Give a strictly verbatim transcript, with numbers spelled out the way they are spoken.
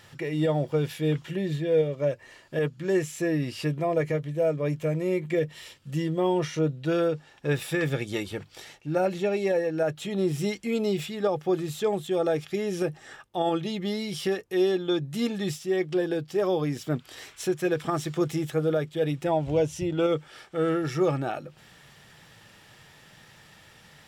ayant refait plusieurs blessés dans la capitale britannique dimanche deux février. L'Algérie et la Tunisie unifient leur position sur la crise en Libye et le deal du siècle et le terrorisme. C'était les principaux titres de l'actualité. En voici le euh, journal.